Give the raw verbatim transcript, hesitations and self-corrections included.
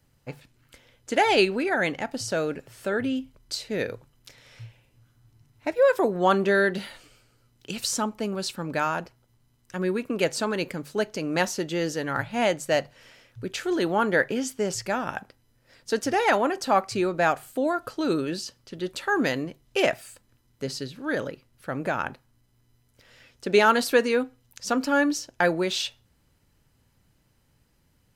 Today, we are in episode thirty-two. Have you ever wondered if something was from God? I mean, we can get so many conflicting messages in our heads that we truly wonder, is this God? So today, I want to talk to you about four clues to determine if this is really from God. To be honest with you, sometimes I wish